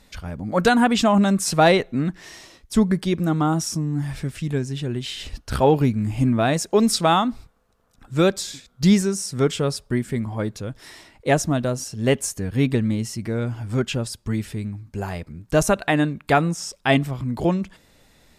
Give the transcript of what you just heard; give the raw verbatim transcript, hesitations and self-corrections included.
Beschreibung. Und dann habe ich noch einen zweiten, zugegebenermaßen für viele sicherlich traurigen Hinweis. Und zwar wird dieses Wirtschaftsbriefing heute erstmal das letzte regelmäßige Wirtschaftsbriefing bleiben. Das hat einen ganz einfachen Grund.